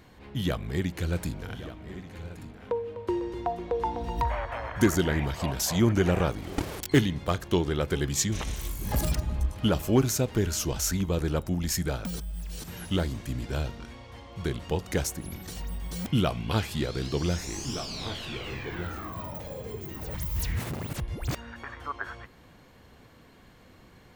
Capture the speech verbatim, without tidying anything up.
y América Latina. Desde la imaginación de la radio, el impacto de la televisión, la fuerza persuasiva de la publicidad, la intimidad del podcasting, la magia del doblaje, la magia del doblaje.